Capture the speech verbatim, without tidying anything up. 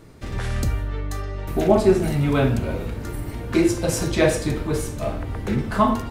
Well, what is an innuendo? It's a suggested whisper. You can't